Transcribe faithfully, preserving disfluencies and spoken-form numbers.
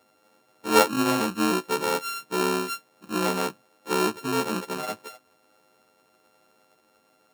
what you want to do for this is you want to go to the internet.